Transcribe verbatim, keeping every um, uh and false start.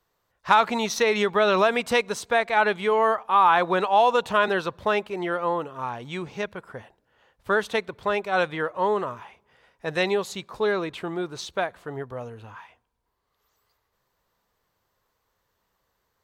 How can you say to your brother, let me take the speck out of your eye, when all the time there's a plank in your own eye? You hypocrite. First take the plank out of your own eye, and then you'll see clearly to remove the speck from your brother's eye.